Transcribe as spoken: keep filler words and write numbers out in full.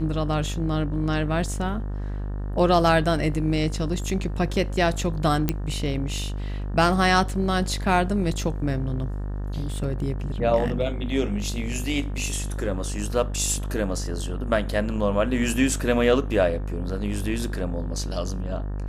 mandıralar, şunlar bunlar varsa oralardan edinmeye çalış. Çünkü paket yağ çok dandik bir şeymiş. Ben hayatımdan çıkardım ve çok memnunum. Bunu söyleyebilirim ya yani. Onu ben biliyorum. İşte yüzde yetmişi süt kreması, yüzde altmışı süt kreması yazıyordu. Ben kendim normalde yüzde yüz kremayı alıp yağ yapıyorum. Zaten yüzde yüzü krema olması lazım ya.